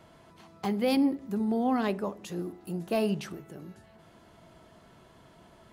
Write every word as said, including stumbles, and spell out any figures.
And then the more I got to engage with them,